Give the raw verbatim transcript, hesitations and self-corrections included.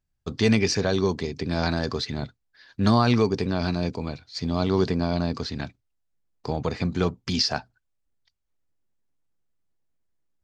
Tiene que ser algo que tenga ganas de cocinar. No algo que tenga ganas de comer, sino algo que tenga ganas de cocinar. Como por ejemplo pizza.